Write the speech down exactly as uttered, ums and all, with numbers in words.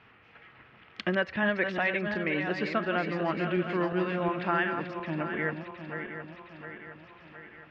And that's kind of exciting to me. This is something I've been wanting to do for a really long time. It's kind of weird.